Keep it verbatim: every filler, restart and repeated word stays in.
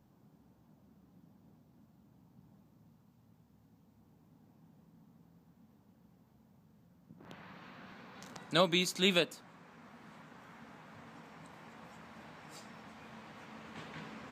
No, Beast, leave it.